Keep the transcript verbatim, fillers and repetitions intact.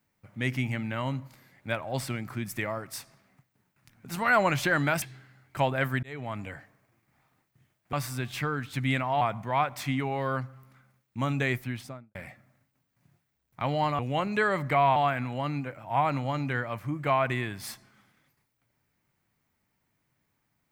making him known, and that also includes the arts. But this morning I want to share a message called Everyday Wonder. Us as a church to be in awe, brought to your Monday through Sunday. I want a wonder of God and wonder, awe and wonder of who God is.